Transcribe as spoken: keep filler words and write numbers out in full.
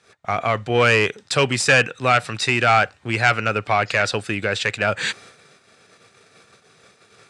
Uh, our boy Toby said live from T Dot. We have another podcast. Hopefully you guys check it out.